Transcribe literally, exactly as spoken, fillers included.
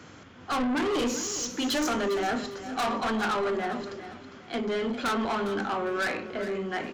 Oh, mine is peaches on the left, oh, on our left, and then plum on our right, and then like